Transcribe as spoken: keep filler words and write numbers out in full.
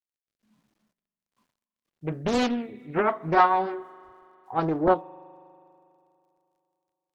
The beam dropped down on the walk.